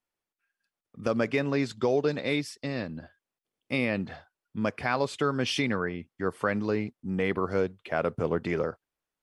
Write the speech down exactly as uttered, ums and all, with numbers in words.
the McGinley's Golden Ace Inn, and McAllister Machinery, your friendly neighborhood Caterpillar dealer.